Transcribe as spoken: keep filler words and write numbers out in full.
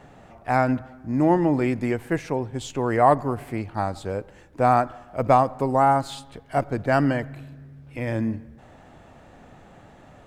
And normally the official historiography has it that about the last epidemic in